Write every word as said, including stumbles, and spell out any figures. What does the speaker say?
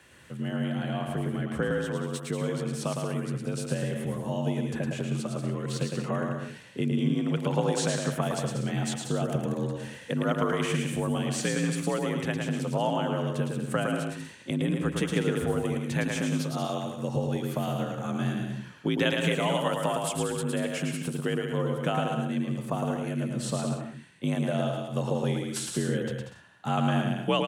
of Mary, I offer you my prayers, works, joys, and sufferings of this day for all the intentions of your Sacred Heart, in union with the holy sacrifice of the Mass throughout the world, in reparation for my sins, for the intentions of all my relatives and friends, and in particular for the intentions of the Holy Father. Amen. We dedicate all of our thoughts, words, and actions to the greater glory of God, in the name of the Father, and of the Son, and of the Holy Spirit. Amen. Well,